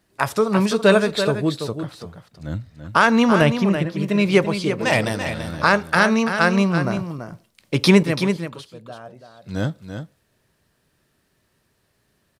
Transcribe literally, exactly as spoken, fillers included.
Αυτό νομίζω το έλεγα και στο Woodstock αυτό. Αν ήμουν εκείνη την εποχή, γιατί είναι η ίδια εποχή. Ναι, ναι, ναι. Αν ήμουν εκείνη την εποχή.